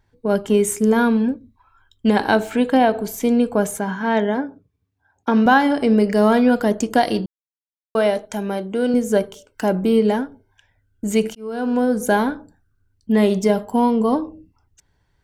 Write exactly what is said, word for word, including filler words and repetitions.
wa Kiislamu na Afrika ya Kusini kwa Sahara, ambayo imegawanywa katika idadi ya tamaduni za kikabila zikiwemo za Niger Congo,